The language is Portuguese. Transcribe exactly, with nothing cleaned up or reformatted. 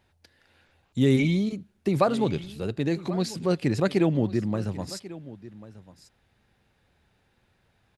E aí tem vários modelos, vai depender de como você vai querer. Você vai querer um modelo mais avançado.